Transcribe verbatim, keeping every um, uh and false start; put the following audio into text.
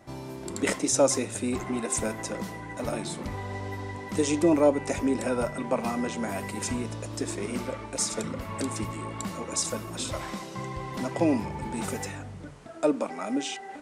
باختصاصه في ملفات الايزو. تجدون رابط تحميل هذا البرنامج مع كيفية التفعيل أسفل الفيديو أو أسفل الشرح. نقوم بفتح البرنامج